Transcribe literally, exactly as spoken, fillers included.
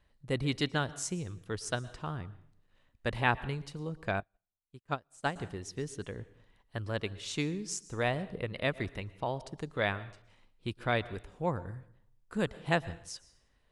that he did not see him for some time, but happening to look up, he caught sight of his visitor, and letting shoes, thread, and everything fall to the ground, he cried with horror, "Good heavens!